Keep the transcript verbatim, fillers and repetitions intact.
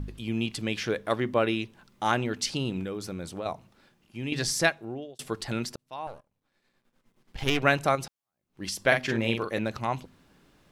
you need to make sure that everybody on your team knows them as well. You need to set rules for tenants to follow. Pay rent on time. Respect your neighbor and the complex.